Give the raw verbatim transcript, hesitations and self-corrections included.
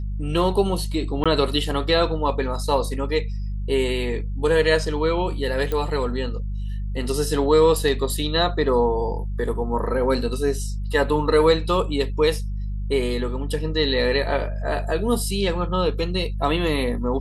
no como, si que- como una tortilla, no queda como apelmazado, sino que eh, vos le agregás el huevo y a la vez lo vas revolviendo. Entonces el huevo se cocina, pero, pero como revuelto. Entonces queda todo un revuelto y después eh, lo que mucha gente le agrega, a- a- algunos sí, algunos no, depende. A mí me, me gusta.